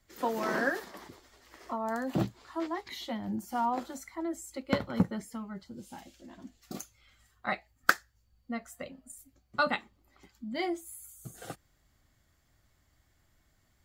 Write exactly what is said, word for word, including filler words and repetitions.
for our collection. So I'll just kind of stick it like this over to the side for now. All right, next things. Okay, this